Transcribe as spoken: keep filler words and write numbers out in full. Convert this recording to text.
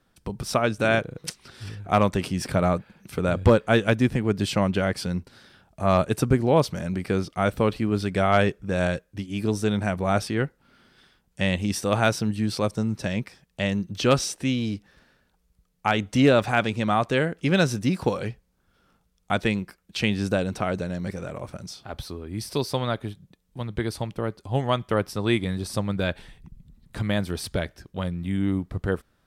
But besides that, yeah. Yeah. I don't think he's cut out for that. Yeah. But I, I do think with Deshaun Jackson, uh, it's a big loss, man, because I thought he was a guy that the Eagles didn't have last year, and he still has some juice left in the tank. And just the idea of having him out there, even as a decoy, I think changes that entire dynamic of that offense. Absolutely. He's still someone that could one of the biggest home threat, home run threats in the league, and just someone that commands respect when you prepare for